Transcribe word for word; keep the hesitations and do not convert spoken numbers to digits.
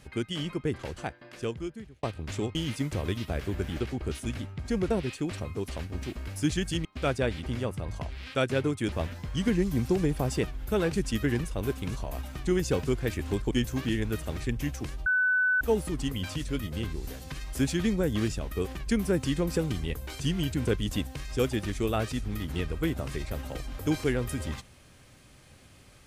哥第一个被淘汰，小哥对着话筒说：“你已经找了一百多个敌的，不可思议，这么大的球场都藏不住。”此时几米，大家一定要藏好，大家都觉得一个人影都没发现，看来这几个人藏的挺好啊。这位小哥开始偷偷掠出别人的藏身之处，告诉吉米汽车里面有人。此时另外一位小哥正在集装箱里面，吉米正在逼近。小姐姐说垃圾桶里面的味道贼上头，都快让自己。